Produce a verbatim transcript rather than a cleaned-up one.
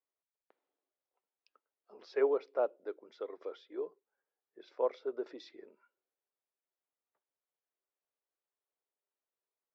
El seu estat de conservació és força deficient.